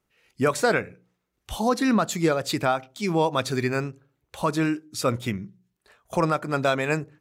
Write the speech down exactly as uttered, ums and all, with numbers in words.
역사를 퍼즐 맞추기와 같이 다 끼워 맞춰드리는 퍼즐 썬킴. 코로나 끝난 다음에는